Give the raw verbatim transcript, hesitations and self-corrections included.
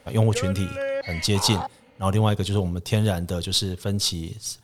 用户群体很接近，然后另外一个就是我们天然的就是分歧